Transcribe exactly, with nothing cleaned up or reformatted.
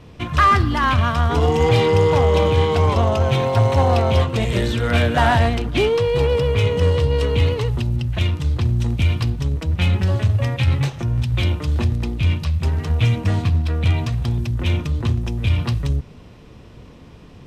Allah, oh, the Israelite give.